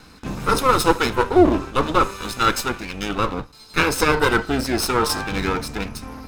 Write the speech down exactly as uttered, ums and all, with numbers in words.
That's what I was hoping for. Ooh, leveled up. I was not expecting a new level. Kinda sad that a Plesiosaurus is gonna go extinct.